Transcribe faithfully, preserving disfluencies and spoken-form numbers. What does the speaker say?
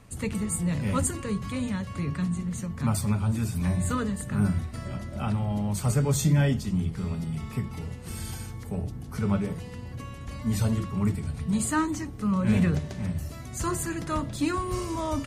素敵ですね。ポツンと一軒家っていう感じでしょうか。まあそんな感じですね。そうですか。うん、あの佐世保市街地に行くのに結構こう車でにじゅうさんじゅっぷん降りていかない。にじゅうさんじゅっぷん降りる。ええええ、そうすると気温も